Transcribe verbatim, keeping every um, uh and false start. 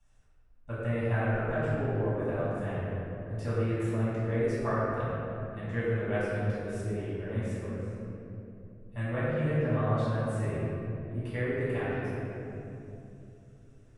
But they had a perpetual war with Alexander, until he had slain the greatest part of them, and driven the rest into the city Irnesos. And when he had demolished that city, he carried the capital.